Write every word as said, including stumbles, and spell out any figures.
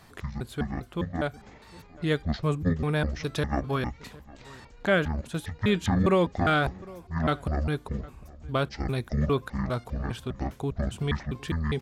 Sve toga, iako smo zbog nema se čega bojati. Kažem, što se tiče uroka, ako neko baci neki urok, ako nešto tako u tom smislu čini,